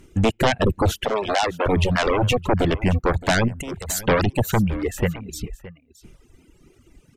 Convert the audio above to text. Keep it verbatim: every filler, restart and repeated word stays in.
Dica ricostruì l'albero genealogico delle più importanti e storiche famiglie senesi.